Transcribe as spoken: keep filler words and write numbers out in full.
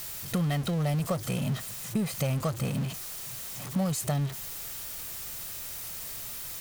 Tunnen tulleeni kotiin, yhteen kotiini. Muistan,